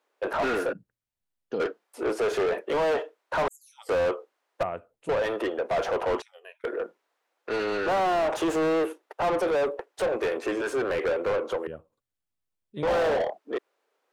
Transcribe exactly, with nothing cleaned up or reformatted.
跟汤普森，对，是这些，因为他们负责把做 ending 的，把球投进的那个人。嗯，那其实他们这个重点其实是每个人都很重要，因为你